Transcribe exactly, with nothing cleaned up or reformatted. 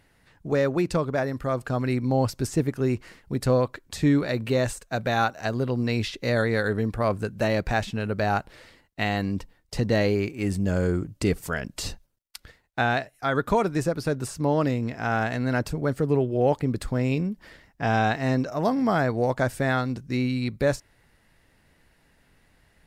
where we talk about improv comedy. More specifically, we talk to a guest about a little niche area of improv that they are passionate about, and today is no different. Uh, I recorded this episode this morning, uh, and then I t- went for a little walk in between, uh, and along my walk I found the best